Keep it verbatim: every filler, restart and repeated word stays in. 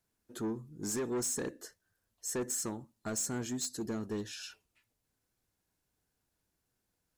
Taux zéro sept, sept cents à Saint-Just d'Ardèche